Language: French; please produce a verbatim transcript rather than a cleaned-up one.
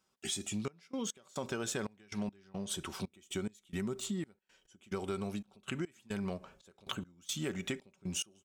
Et c'est une bonne chose, car s'intéresser à l'engagement des gens, c'est au fond questionner ce qui les motive, ce qui leur donne envie de contribuer finalement. Ça contribue aussi à lutter contre une source